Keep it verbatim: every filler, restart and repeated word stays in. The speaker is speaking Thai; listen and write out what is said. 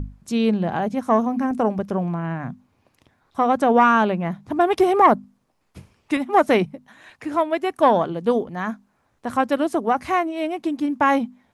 จีนหรืออะไรที่เขาค่อนข้างตรงไปตรงมาเขาก็จะว่าเลยไงทำไมไม่กินให้หมดกินให้หมดสิคือเขาไม่ได้โกรธหรือดุนะแต่เขาจะรู้สึกว่าแค่นี้เองก็กินกินไป